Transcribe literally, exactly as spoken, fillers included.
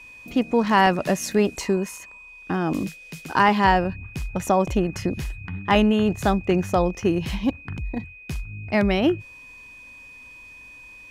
People have a sweet tooth. Um, I have a salty tooth. I need something salty. Hermès?